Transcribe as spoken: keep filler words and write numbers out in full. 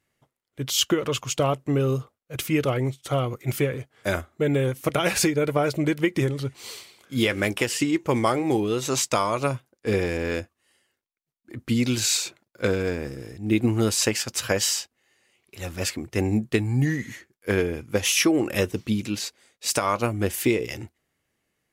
lidt skørt at skulle starte med, at fire drenge tager en ferie. Ja. Men øh, for dig at se, der er det faktisk en lidt vigtig hændelse. Ja, man kan sige på mange måder, så starter øh, Beatles øh, nitten seksogtres, eller hvad skal man, den, den nye øh, version af The Beatles starter med ferien.